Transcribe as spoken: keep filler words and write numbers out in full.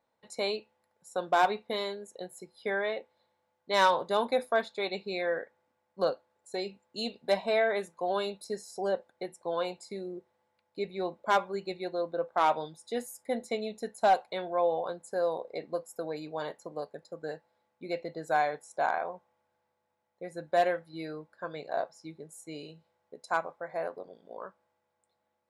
take some bobby pins and secure it. Now, don't get frustrated here. Look, see, the hair is going to slip. It's going to give you, probably give you a little bit of problems. Just continue to tuck and roll until it looks the way you want it to look, until the you get the desired style. There's a better view coming up so you can see the top of her head a little more.